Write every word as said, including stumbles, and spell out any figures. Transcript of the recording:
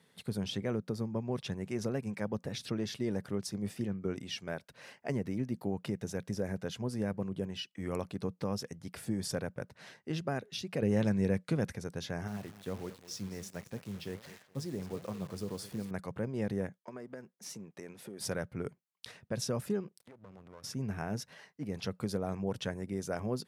Egy közönség előtt azonban Morcsányi Géza leginkább a Testről és lélekről című filmből ismert. Enyedi Ildikó kétezer-tizenhetes moziában ugyanis ő alakította az egyik fő szerepet, és bár sikerei ellenére következetesen hárítja, hogy színésznek tekintsék, az idén volt annak az orosz filmnek a premierje, amelyben szintén főszereplő. Persze a film, jobban mondva a színház, igencsak közel áll Morcsányi Gézához,